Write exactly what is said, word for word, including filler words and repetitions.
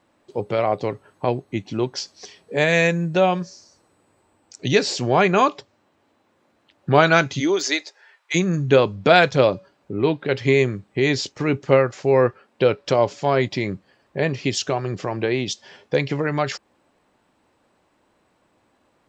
operator, how it looks. And um, yes, why not? Why not use it in the battle? Look at him. He's prepared for the tough fighting. And he's coming from the east. Thank you very much.